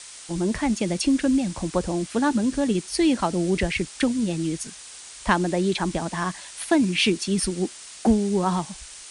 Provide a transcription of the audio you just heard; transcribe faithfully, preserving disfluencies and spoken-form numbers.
我们看见的青春面孔不同，弗拉门戈里最好的舞者是中年女子，她们的一场表达愤世嫉俗，孤傲